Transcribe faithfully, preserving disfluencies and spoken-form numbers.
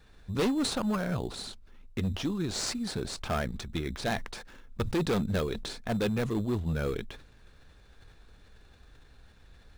They were somewhere else, in Julius Caesar's time to be exact, but they don't know it, and they never will know it.